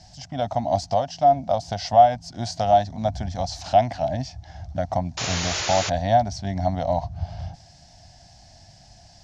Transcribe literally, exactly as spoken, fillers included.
Die Spieler kommen aus Deutschland, aus der Schweiz, Österreich und natürlich aus Frankreich. Da kommt der Sport her, deswegen haben wir auch